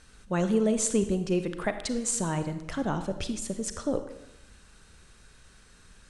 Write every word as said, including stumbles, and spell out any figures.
While he lay sleeping, David crept to his side and cut off a piece of his cloak.